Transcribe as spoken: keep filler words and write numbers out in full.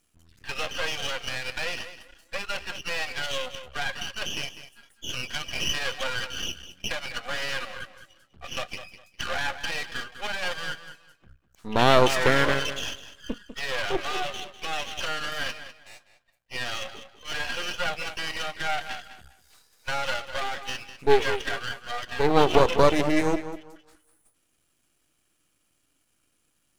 Because I'll tell you what, man, if they, they let this man go, right, especially some goofy shit, whether it's Kevin Durant or a fucking draft pick or whatever. Miles Turner. Yeah, Miles, Miles Turner and, you know, who's that one dude y'all got? Not a Brogdon. They, they want what, Buddy Hield?